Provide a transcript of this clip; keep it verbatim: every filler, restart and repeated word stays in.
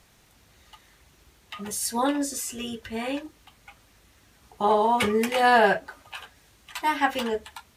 And the swans are sleeping. Oh, look. They're having a